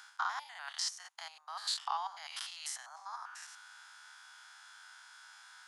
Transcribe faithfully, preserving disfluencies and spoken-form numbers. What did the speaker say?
I noticed that in most all A Ps in life,